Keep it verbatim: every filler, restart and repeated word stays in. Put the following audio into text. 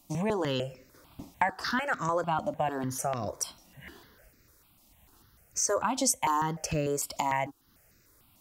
really are kind of all about the butter and salt. So I just add, taste, add,